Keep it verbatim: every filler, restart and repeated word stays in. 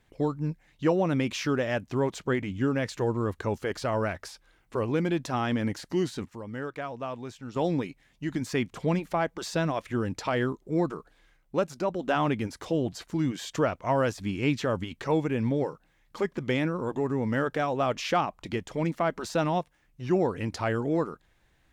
important, you'll want to make sure to add throat spray to your next order of Cofix R X. For a limited time and exclusive for America Out Loud listeners only, you can save twenty-five percent off your entire order. Let's double down against colds, flus, strep, R S V, H R V, COVID, and more. Click the banner or go to America Out Loud shop to get twenty-five percent off your entire order.